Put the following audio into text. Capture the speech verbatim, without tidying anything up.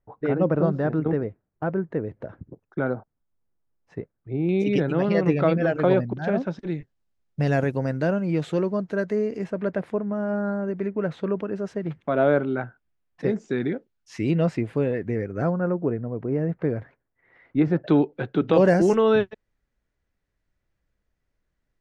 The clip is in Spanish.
De, Buscar no, perdón, de entonces, Apple no, T V. Apple T V está. claro. Sí. Así que Mira, no, no, imagínate que a mí nunca, me la nunca había escuchado recomendaron, esa serie. me la recomendaron y yo solo contraté esa plataforma de películas solo por esa serie. Para verla. Sí, ¿En serio? sí, no, sí, fue de verdad una locura y no me podía despegar. ¿Y ese es tu, es tu top Horas, uno de